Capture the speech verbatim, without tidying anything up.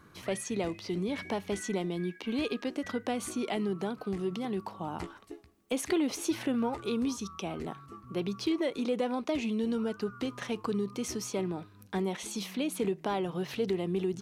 Facile à obtenir, pas facile à manipuler et peut-être pas si anodin qu'on veut bien le croire. Est-ce que le sifflement est musical ? D'habitude, il est davantage une onomatopée très connotée socialement. Un air sifflé, c'est le pâle reflet de la mélodie